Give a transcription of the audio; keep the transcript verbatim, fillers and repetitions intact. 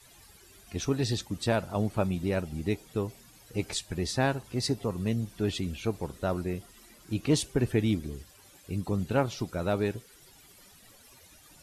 que sueles escuchar a un familiar directo expresar que ese tormento es insoportable y que es preferible encontrar su cadáver